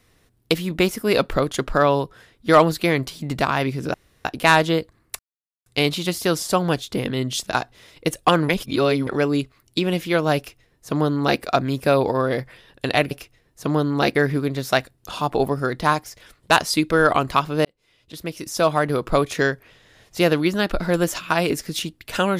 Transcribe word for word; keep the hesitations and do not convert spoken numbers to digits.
if you basically approach a Pearl, you're almost guaranteed to die because of that gadget. And she just deals so much damage that it's unreal, really. Even if you're like someone like a Miko or an Edgar, someone like her who can just like hop over her attacks, that super on top of it just makes it so hard to approach her. So yeah, the reason I put her this high is because she counters